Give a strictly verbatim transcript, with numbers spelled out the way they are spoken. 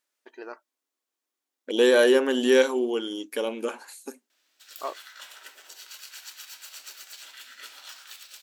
الشكل ده. اللي هي ايام الياهو والكلام ده. اه